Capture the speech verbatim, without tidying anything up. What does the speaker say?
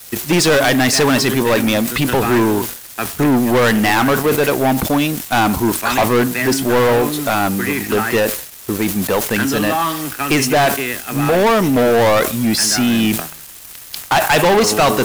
these are, and I say when I say people like me, I'm people who who were enamored with it at one point, um, who've covered this world, um, who've lived it, who've even built things in it, is that more and more you see, I, I've always felt that